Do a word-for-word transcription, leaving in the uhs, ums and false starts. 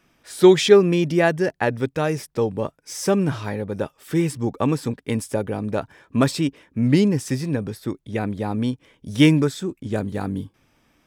Social ꯃꯤꯗꯤꯌꯥꯗ advertise ꯇꯧꯕ ꯁꯝꯅ ꯍꯥꯏꯔꯕꯗ ꯐꯦꯁꯕꯨꯛ ꯑꯃꯁꯨꯡ ꯏꯟꯁꯇꯥꯒ꯭ꯔꯥꯝꯗ ꯃꯁꯤ ꯃꯤꯅ ꯁꯤꯖꯤꯟꯅꯕꯁꯨ ꯌꯥꯝ ꯌꯥꯝꯃꯤ ꯌꯦꯡꯕꯁꯨ ꯌꯥꯝ ꯌꯥꯝꯃꯤ꯫